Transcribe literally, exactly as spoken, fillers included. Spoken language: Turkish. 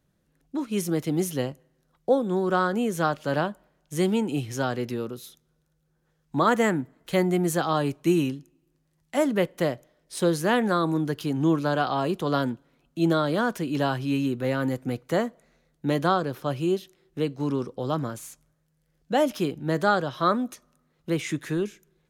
Bu hizmetimizle o nurani zatlara zemin ihzar ediyoruz. Madem kendimize ait değil, elbette sözler namındaki nurlara ait olan inayat-ı ilahiyeyi beyan etmekte medar-ı fahir ve gurur olamaz. Belki medar-ı hamd ve şükür